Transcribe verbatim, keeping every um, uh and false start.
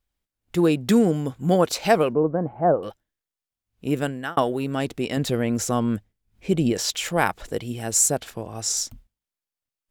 to a doom more terrible than hell. Even now we might be entering some hideous trap that he has set for us.